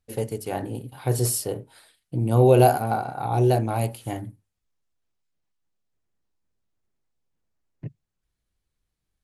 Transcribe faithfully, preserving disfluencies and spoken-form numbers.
فاتت يعني، حاسس ان هو لا علق معاك يعني.